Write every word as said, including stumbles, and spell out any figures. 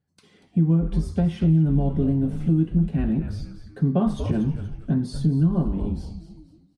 He worked especially in the modeling of fluid mechanics, combustion, and tsunamis.